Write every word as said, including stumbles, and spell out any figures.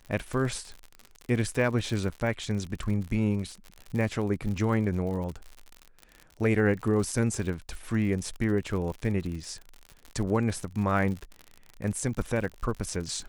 At first, it establishes affections between beings naturally conjoined in the world. Later, it grows sensitive to free and spiritual affinities, to oneness of mind and sympathetic purposes.